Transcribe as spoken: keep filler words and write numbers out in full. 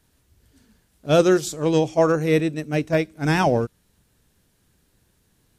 Others are a little harder-headed, and it may take an hour.